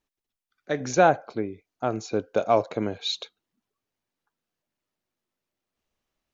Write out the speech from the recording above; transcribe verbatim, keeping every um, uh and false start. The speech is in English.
"Exactly," answered the alchemist.